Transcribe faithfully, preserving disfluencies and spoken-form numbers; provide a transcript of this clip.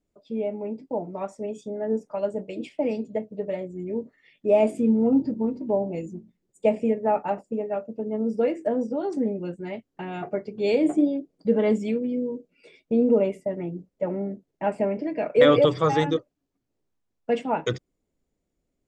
que é muito bom. Nossa, o ensino nas escolas é bem diferente daqui do Brasil e é, assim, muito, muito bom mesmo. Diz que a filha dela, a filha dela tá aprendendo os dois, as duas línguas, né? A português e, do Brasil e o inglês também. Então, ela é muito legal. É, Eu, eu eu tô já... fazendo, Pode falar. eu